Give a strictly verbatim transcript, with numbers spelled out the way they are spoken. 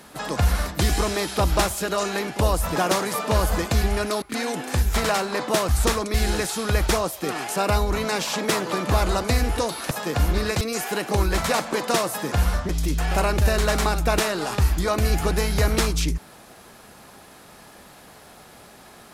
Vi prometto abbasserò le imposte, darò risposte, il mio non più fila alle poste, solo mille sulle coste, sarà un rinascimento in Parlamento, mille ministre con le chiappe toste, metti Tarantella e Mattarella, io amico degli amici.